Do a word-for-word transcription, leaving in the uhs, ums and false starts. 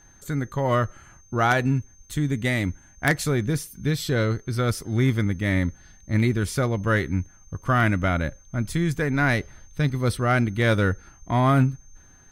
in the car riding to the game. Actually, this this show is us leaving the game and either celebrating or crying about it. On Tuesday night, think of us riding together on